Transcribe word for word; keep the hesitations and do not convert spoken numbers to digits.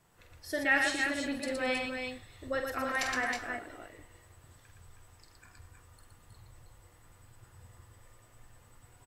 So now she's going to be doing what's on my iPad.